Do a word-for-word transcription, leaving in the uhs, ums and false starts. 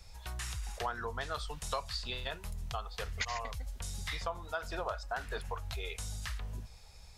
cuando menos un top cien, no, no es cierto, no, sí son, han sido bastantes, porque